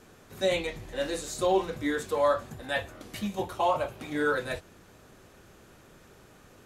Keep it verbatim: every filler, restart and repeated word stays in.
thing, and then this is sold in a beer store, and that people call it a beer, and that